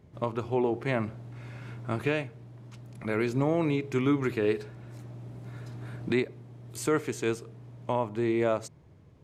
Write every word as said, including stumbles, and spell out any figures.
of the hollow pin. Okay, there is no need to lubricate the surfaces of the uh,